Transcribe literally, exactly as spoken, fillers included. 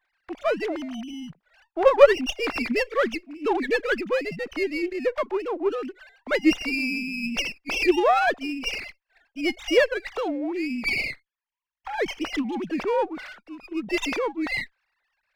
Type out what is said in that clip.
O agora esses Metroid, não os Metroidvanias daquele, ele acabou inaugurando, mas esses estiloades e etcétera que são os... Ah, esqueci o nome dos jogos, desses jogos...